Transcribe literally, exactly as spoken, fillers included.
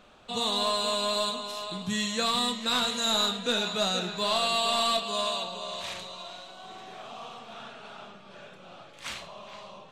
بیا منم ببر بابا.